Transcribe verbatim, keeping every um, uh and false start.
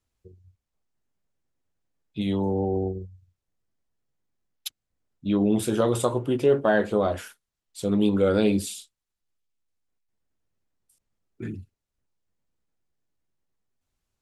E o, e o um você joga só com o Peter Parker, eu acho. Se eu não me engano, é isso.